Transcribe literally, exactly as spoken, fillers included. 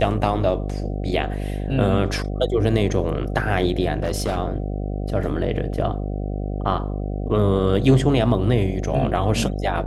相当的普遍。嗯、呃，除了就是那种大一点的，像叫什么来着，叫啊，呃，英雄联盟那一种，嗯、然后剩下